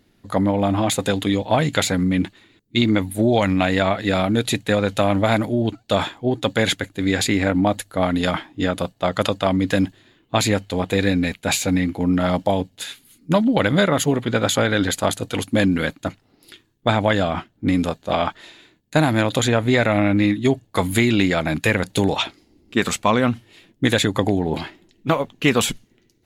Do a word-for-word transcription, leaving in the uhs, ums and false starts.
joka me ollaan haastateltu jo aikaisemmin viime vuonna ja, ja nyt sitten otetaan vähän uutta, uutta perspektiiviä siihen matkaan ja, ja tota, katsotaan, miten asiat ovat edenneet tässä niin kuin about, no vuoden verran suurin piirtein tässä on edellisestä haastattelusta mennyt, että vähän vajaa, niin tota, tänään meillä on tosiaan vieraana niin Jukka Viljanen, tervetuloa. Kiitos paljon. Mitäs Jukka kuuluu? No kiitos